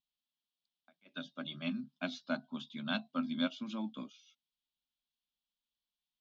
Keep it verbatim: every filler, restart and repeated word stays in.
Aquest experiment ha estat qüestionat per diversos autors.